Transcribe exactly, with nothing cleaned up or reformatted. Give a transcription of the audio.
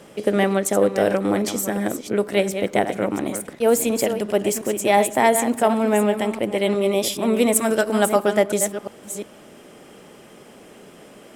și cât mai mulți autori români și să lucrez pe teatru românesc. Eu, sincer, după discuția asta, simt că am mult mai multă încredere în mine și îmi vine să mă duc acum la facultate.